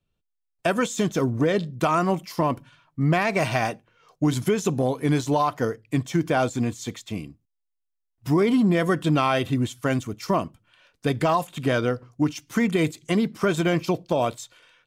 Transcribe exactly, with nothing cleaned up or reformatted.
ever since a red Donald Trump MAGA hat was visible in his locker in two thousand sixteen. Brady never denied he was friends with Trump. They golfed together, which predates any presidential thoughts